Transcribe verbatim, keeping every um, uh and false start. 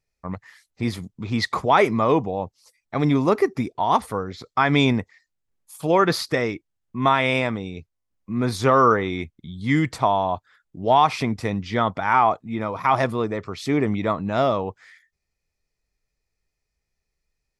He's he's quite mobile. And when you look at the offers, I mean, Florida State, Miami, Missouri, Utah, Washington jump out. You know, how heavily they pursued him, you don't know.